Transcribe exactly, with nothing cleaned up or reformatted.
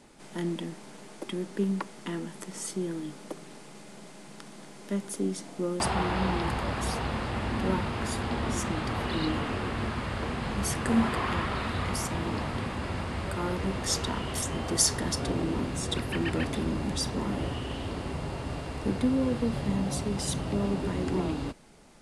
under dripping amethyst ceiling. Betsy's rosemary necklace blocks scent of honey. A skunk ape ascended. Garlic stops the disgusting monster from birthing more swine. The do-over fantasies spoiled by rain.